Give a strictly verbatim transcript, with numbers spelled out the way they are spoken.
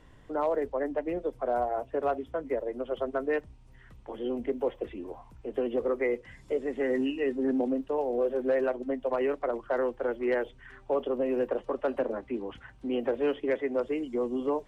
Una hora y cuarenta minutos para hacer la distancia Reynosa-Santander, pues es un tiempo excesivo. Entonces yo creo que ese es el, es el momento, o ese es el argumento mayor para buscar otras vías, otros medios de transporte alternativos. Mientras eso siga siendo así, yo dudo